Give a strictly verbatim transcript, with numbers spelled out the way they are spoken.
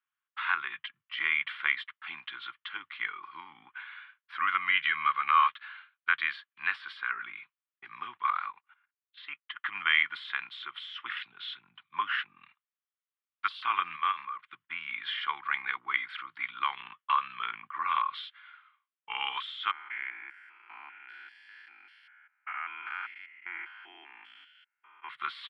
pallid, jade-faced painters of Tokyo who, through the medium of an art that is necessarily immobile, seek to convey the sense of swiftness and motion. The sullen murmur of the bees shouldering their way through the long, unmown grass, or so... of the